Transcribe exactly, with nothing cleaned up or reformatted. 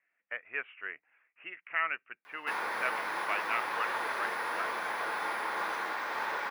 at history. He accounted for two interceptions by not running the right play.